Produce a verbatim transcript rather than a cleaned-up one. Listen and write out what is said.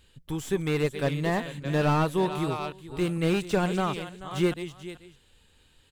तुस मेरे कन्नै नाराज हो गयो ते नहीं चाहना जे